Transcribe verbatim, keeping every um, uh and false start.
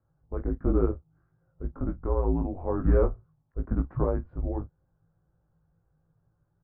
Like, I could have, I could have gone a little harder. Yeah. I could have tried some more.